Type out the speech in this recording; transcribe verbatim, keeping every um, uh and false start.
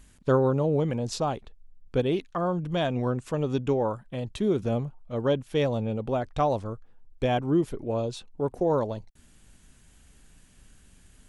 There were no women in sight, but eight armed men were in front of the door, and two of them, a red Phelan and a black Tolliver, bad roof it was, were quarreling.